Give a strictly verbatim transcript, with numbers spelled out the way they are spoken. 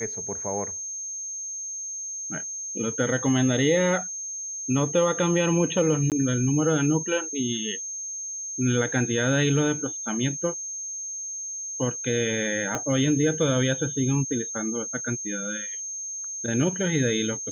Eso, por favor. Bueno, lo te recomendaría, no te va a cambiar mucho los, el número de núcleos ni la cantidad de hilos de procesamiento, porque hoy en día todavía se siguen utilizando esta cantidad de, de núcleos y de hilos.